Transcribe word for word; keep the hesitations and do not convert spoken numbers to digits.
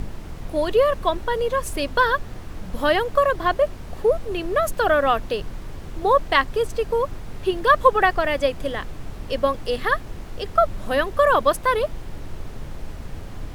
Courier କମ୍ପାନୀର ସେବା ଭୟଙ୍କର ଭାବେ ଖୁବ୍ ନିମ୍ନ ସ୍ତରର ଅଟେ। ମୋ ପ୍ୟାକେଜ୍ଟିକୁ ଫିଙ୍ଗା ଫୋପଡ଼ା କରାଯାଇଥିଲା ଏବଂ ଏହା ଏକ ଭୟଙ୍କର ଅବସ୍ଥାରେ